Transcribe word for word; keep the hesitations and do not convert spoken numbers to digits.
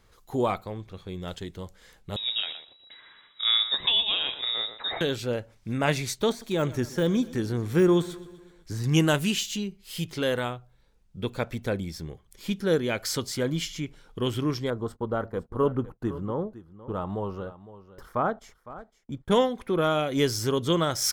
kułakom, trochę inaczej to nazywam, że nazistowski antysemityzm wyrósł z nienawiści Hitlera do kapitalizmu. Hitler, jak socjaliści, rozróżnia gospodarkę produktywną, która może trwać, i tą, która jest zrodzona z